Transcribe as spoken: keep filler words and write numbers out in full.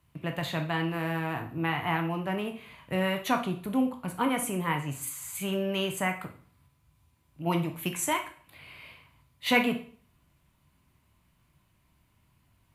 részletesebben elmondani. Csak így tudunk, az anyaszínházi színészek mondjuk fixek, segít